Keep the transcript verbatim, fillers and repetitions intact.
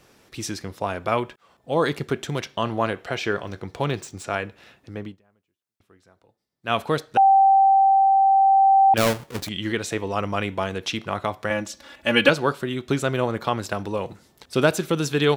pieces can fly about, or it can put too much unwanted pressure on the components inside and maybe damage your, for example. Now, of course, no, it's, you're going to save a lot of money buying the cheap knockoff brands. And if it does work for you, please let me know in the comments down below. So that's it for this video.